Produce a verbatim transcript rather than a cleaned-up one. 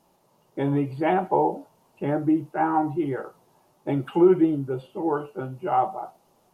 An example can be found here, including the source in Java.